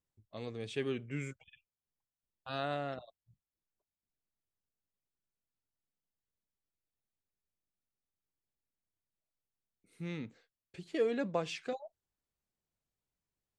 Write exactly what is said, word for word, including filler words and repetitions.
Anladım ya, şey böyle düz. Ha, hmm. Peki öyle başka?